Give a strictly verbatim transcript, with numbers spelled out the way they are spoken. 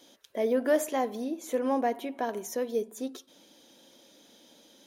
La Yougoslavie, seulement battue par les Soviétiques,